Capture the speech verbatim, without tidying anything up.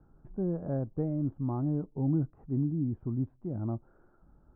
af dagens mange unge kvindelige soliststjerner